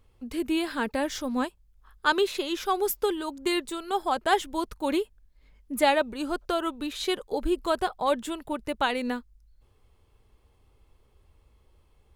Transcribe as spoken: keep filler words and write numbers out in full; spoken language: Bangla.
মধ্যে দিয়ে হাঁটার সময় আমি সেই সমস্ত লোকদের জন্য হতাশ বোধ করি যারা বৃহত্তর বিশ্বের অভিজ্ঞতা অর্জন করতে পারে না।